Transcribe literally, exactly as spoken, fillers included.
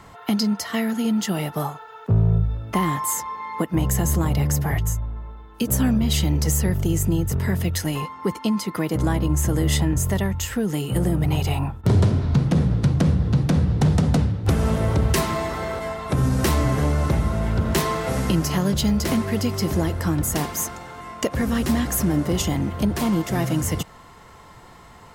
and entirely enjoyable. That's what makes us light experts. It's our mission to serve these needs perfectly with integrated lighting solutions that are truly illuminating. Intelligent and predictive light concepts that provide maximum vision in any driving situation.